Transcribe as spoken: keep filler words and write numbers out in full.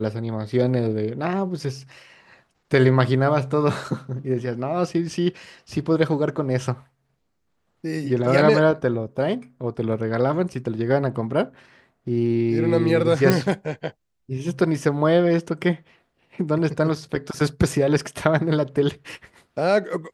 las animaciones de, no, pues es, te lo imaginabas todo y decías, no, sí, sí, sí podría jugar con eso. Y Sí, a la y ya mera me... mera te lo traen o te lo regalaban si te lo llegaban a comprar Era una y mierda. decías, ¿y si esto ni se mueve? ¿Esto qué? ¿Dónde están los efectos especiales que estaban en la tele? Ah,